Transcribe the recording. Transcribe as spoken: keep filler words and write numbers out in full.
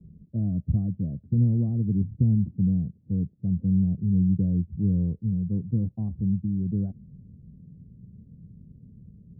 uh, projects. I know a lot of it is film finance, so it's something that, you know, you guys will, you know, there'll, there'll often be a direct